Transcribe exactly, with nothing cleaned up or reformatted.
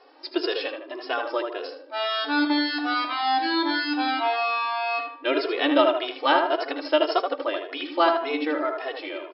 its position, and sounds like this. Notice we end on a B flat. That's going to set us up to play a B flat major arpeggio.